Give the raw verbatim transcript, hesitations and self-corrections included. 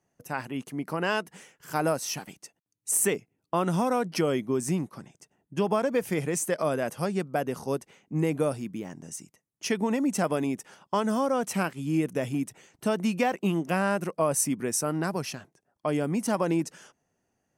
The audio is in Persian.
تحریک می کند خلاص شوید. سه. آنها را جایگزین کنید. دوباره به فهرست عادتهای بد خود نگاهی بیاندازید. چگونه می توانید آنها را تغییر دهید تا دیگر اینقدر آسیب رسان نباشند؟ آیا می توانید